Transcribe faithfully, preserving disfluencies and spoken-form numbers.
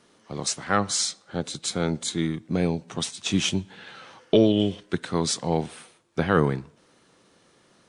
I lost the house, had to turn to male prostitution, all because of the heroin.